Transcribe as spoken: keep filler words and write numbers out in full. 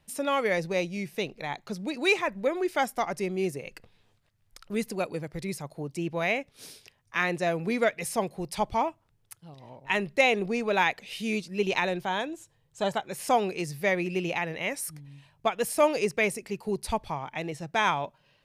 scenarios where you think that, because we, we had, when we first started doing music, we used to work with a producer called D-Boy, and um, we wrote this song called Topper. Oh. And then we were like huge Lily Allen fans. So it's like the song is very Lily Allen-esque, mm. but the song is basically called Topper, and it's about